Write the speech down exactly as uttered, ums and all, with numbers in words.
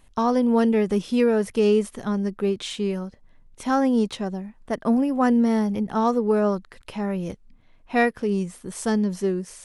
All in wonder the heroes gazed on the great shield, telling each other that only one man in all the world could carry it, Heracles, the son of Zeus.